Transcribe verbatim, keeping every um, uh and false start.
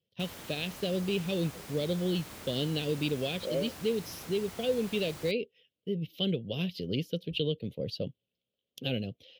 how fast that would be, how incredibly fun that would be to watch. At least they would they would probably wouldn't be that great. They'd be fun to watch at least. That's what you're looking for. So I don't know.